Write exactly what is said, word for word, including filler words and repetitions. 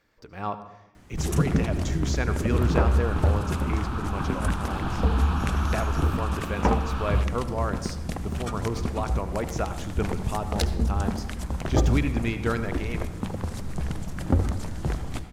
him out. It's great to have two center fielders out there and Mullins and Hayes pretty much at all times. That was a fun defensive display. Herb Lawrence, the former host of Locked On White Sox, who's been with Pod multiple times, just tweeted to me during that game,